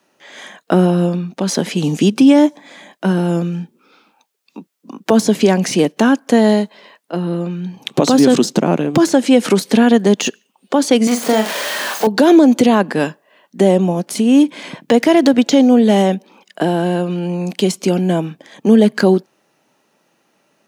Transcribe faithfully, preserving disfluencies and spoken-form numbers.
Poate să fie invidie, poate să fie anxietate, poate să fie frustrare. Poate să fie frustrare, deci poate să existe o gamă întreagă de emoții pe care de obicei nu le uh, chestionăm, nu le căutăm.